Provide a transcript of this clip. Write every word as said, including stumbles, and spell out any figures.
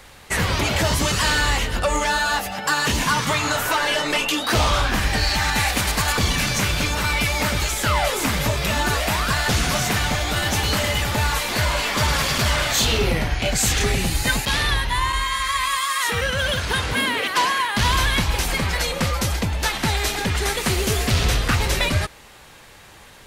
Because when I arrive, I, I'll bring the fire, make you come alive. I can take you higher what the souls forgot. I must not remind you, let it rock, let it rock, let it cheer, extreme.